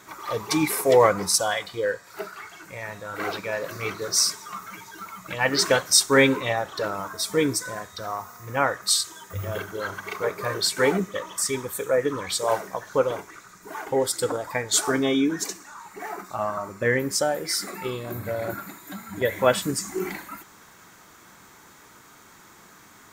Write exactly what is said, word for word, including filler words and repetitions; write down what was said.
a D four on the side here, and um, there's a guy that made this. And I just got the spring at uh, the springs at uh, Menards. They had the right kind of spring that seemed to fit right in there. So I'll, I'll put a post of that kind of spring I used, uh, the bearing size, and uh, you got questions?